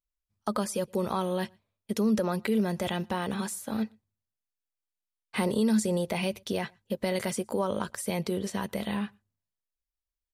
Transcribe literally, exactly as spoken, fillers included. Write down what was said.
akasiapun alle ja tuntemaan kylmän terän päänahassaan. Hän inhosi niitä hetkiä ja pelkäsi kuollakseen tylsää terää.